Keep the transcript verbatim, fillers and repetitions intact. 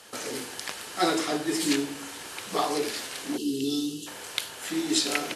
أنا أتحدث من بعض المؤمنين في